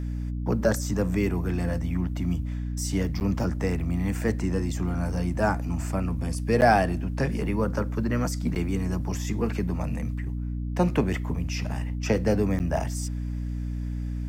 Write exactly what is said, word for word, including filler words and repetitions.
Può darsi davvero che l'era degli ultimi sia giunta al termine, in effetti i dati sulla natalità non fanno ben sperare, tuttavia riguardo al potere maschile viene da porsi qualche domanda in più, tanto per cominciare, cioè da domandarsi: